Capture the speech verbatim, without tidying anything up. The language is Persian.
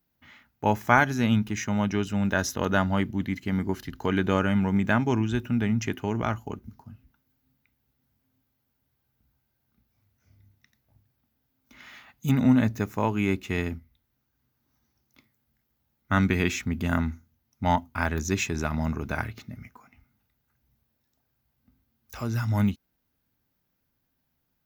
با فرض اینکه شما جزو اون دست آدم‌هایی بودید که میگفتید کل داراییم رو میدم، با روزتون دارین چطور برخورد میکنید؟ این اون اتفاقیه که من بهش میگم ما ارزش زمان رو درک نمی کنیم. تا زمانی